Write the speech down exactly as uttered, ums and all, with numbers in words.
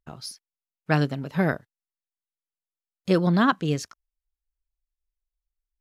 house, rather than with her. It will not be as